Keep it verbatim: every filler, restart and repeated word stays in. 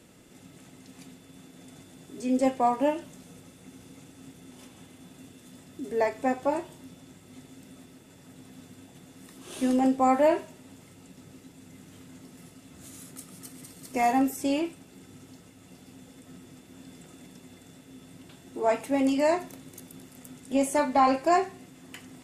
ginger powder, black pepper, cumin powder, carom seed, white vinegar, ये सब डालकर